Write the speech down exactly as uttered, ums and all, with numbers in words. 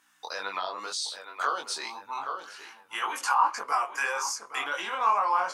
and anonymous currency. Mm-hmm. Yeah, we've talked about this. You know, even on our last